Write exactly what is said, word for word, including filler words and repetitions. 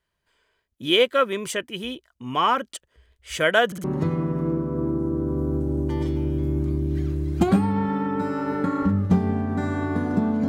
एकविंशतिः मार्च् षडधिक